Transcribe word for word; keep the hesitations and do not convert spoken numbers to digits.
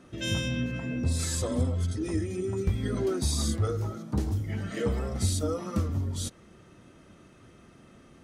Softly you whisper your songs.